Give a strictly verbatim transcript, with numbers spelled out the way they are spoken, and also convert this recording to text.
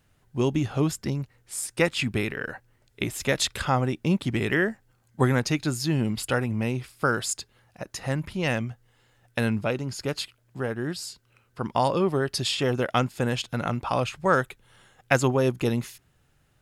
we'll be hosting Sketchubator, a sketch comedy incubator we're going to take to Zoom starting May first at ten p.m. and inviting sketch writers from all over to share their unfinished and unpolished work as a way of getting f-